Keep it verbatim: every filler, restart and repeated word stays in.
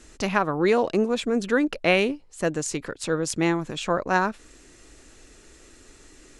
To have a real Englishman's drink, eh? Said the Secret Service man with a short laugh.